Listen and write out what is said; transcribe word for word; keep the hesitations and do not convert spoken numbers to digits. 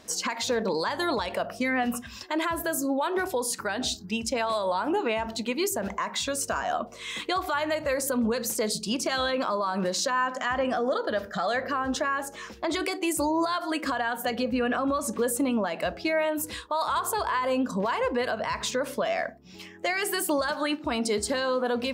textured leather-like appearance and has this wonderful scrunched detail along the vamp to give you some extra style. You'll find that there's some whip stitch detailing along the shaft, adding a little bit of color contrast, and you'll get these lovely cutouts that give you an almost glistening-like appearance while also adding quite a bit of extra flair. There is this lovely pointed toe that'll give